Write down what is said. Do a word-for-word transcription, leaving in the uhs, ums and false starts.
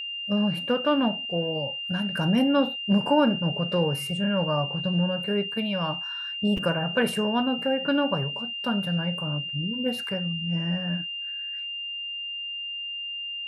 うん、人とのこう、何、画面の向こうのことを知るのが子供の教育にはいいから、やっぱり昭和の教育の方が良かったんじゃないかなと思うんですけどね。